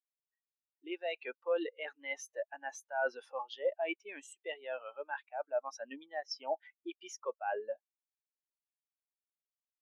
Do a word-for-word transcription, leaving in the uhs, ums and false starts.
L'évêque Paul-Ernest Anastase Forget a été un supérieur remarquable avant sa nomination épiscopale.